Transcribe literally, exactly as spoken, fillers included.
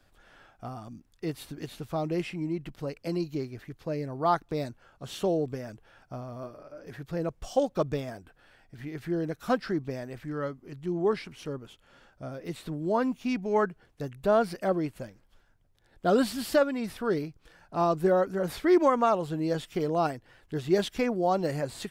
Um, it's, the, it's the foundation you need to play any gig. If you play in a rock band, a soul band, uh, if you play in a polka band, if, you, if you're in a country band, if you're a, a do worship service, uh, it's the one keyboard that does everything. Now this is seventy-three. Uh, there, are, there are three more models in the S K line. There's the S K one that has